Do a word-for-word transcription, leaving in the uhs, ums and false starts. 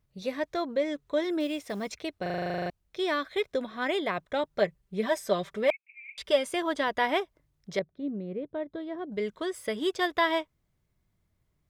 यह तो बिलकुल मेरी समझ के परे है कि आख़िर तुम्हारे लैपटॉप पर यह सॉफ़्टवेयर क्रैश कैसे हो जाता है, जबकि मेरे पर तो यह बिलकुल सही चलता है।